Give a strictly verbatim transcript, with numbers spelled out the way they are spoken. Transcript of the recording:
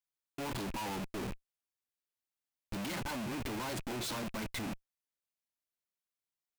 Okay, follow through. Again, I'm going to write both sides by two.